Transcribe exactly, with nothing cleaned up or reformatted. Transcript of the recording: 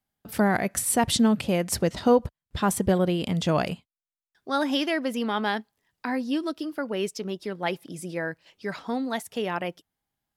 for our exceptional kids with hope, possibility, and joy. Well, hey there, busy mama. Are you looking for ways to make your life easier, your home less chaotic,